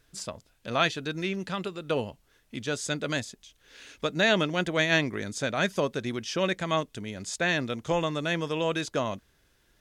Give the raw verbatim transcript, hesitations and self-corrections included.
insult. Elisha didn't even come to the door. He just sent a message. But Naaman went away angry and said, I thought that he would surely come out to me and stand and call on the name of the Lord his God.